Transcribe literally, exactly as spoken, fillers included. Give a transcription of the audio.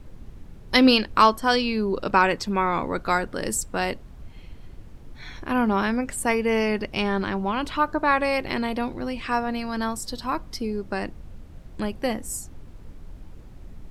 I mean, I'll tell you about it tomorrow regardless, but I don't know, I'm excited and I want to talk about it and I don't really have anyone else to talk to but like this.